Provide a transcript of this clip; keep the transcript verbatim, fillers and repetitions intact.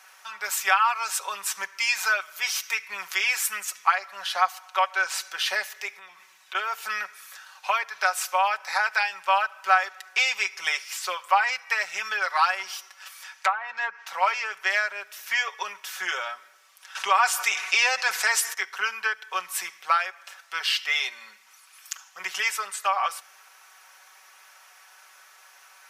des Jahres uns mit dieser wichtigen Wesenseigenschaft Gottes beschäftigen dürfen. Heute das Wort: Herr, dein Wort bleibt ewiglich, soweit der Himmel reicht. Deine Treue währet für und für. Du hast die Erde fest gegründet und sie bleibt bestehen. Und ich lese uns noch aus